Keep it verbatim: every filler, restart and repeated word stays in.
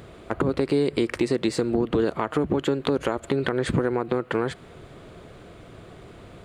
আঠেরো থেকে একত্রিশে ডিসেম্বর দু হাজার আঠেরো পর্যন্ত ড্রাফটিং ট্রান্সফারের মাধ্যমে ট্রান্স